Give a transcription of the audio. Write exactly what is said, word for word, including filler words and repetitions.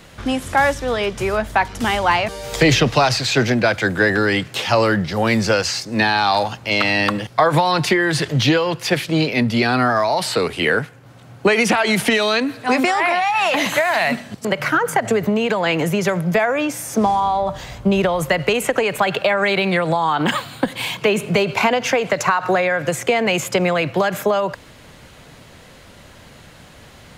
These scars really do affect my life. Facial plastic surgeon Doctor Gregory Keller joins us now, and our volunteers Jill, Tiffany, and Deanna are also here. Ladies, how you feeling? We feel great. Good. The concept with needling is these are very small needles that basically it's like aerating your lawn. they, they penetrate the top layer of the skin, they stimulate blood flow.